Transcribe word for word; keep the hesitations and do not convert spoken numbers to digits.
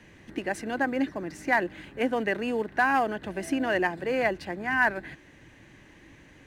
sino también es comercial, es donde Río Hurtado, nuestros vecinos de Las Breas, el Chañar,